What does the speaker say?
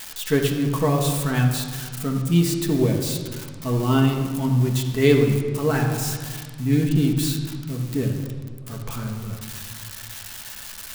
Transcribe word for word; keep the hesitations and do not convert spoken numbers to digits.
stretching across France from east to west, a line on which daily, alas, new heaps of dead are piled up.